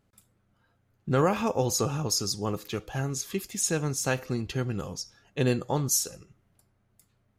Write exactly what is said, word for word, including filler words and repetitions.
Naraha also houses one of Japan's fifty-seven cycling terminals and an onsen.